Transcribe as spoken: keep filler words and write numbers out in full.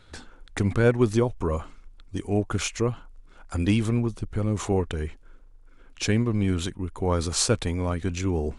Compared with the opera, the orchestra, and even with the pianoforte, chamber music requires a setting like a jewel.